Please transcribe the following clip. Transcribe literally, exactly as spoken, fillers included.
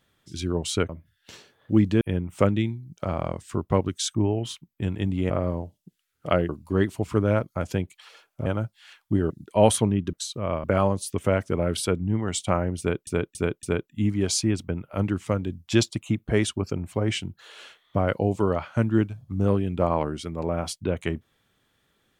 zero six. We did in funding uh, for public schools in Indiana. Uh, I'm grateful for that. I think, Anna, we are also need to uh, balance the fact that I've said numerous times that that that that E V S C has been underfunded just to keep pace with inflation by over a hundred million dollars in the last decade.